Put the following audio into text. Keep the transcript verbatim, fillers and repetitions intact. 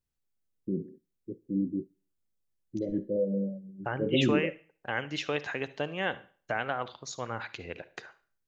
يا سيدي، ده انت انت عندي غني شوية بقى. عندي شوية حاجات تانية، تعالى على الخاص وأنا هحكيها لك.